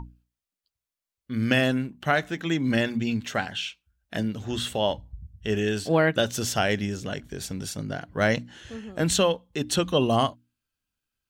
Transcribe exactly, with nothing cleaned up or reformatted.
men, practically men being trash, and whose fault it is or, that society is like this and this and that, right? Mm-hmm. And so it took a lot